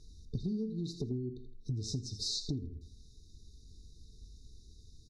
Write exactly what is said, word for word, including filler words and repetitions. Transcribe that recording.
but he had used the word in the sense of stealing.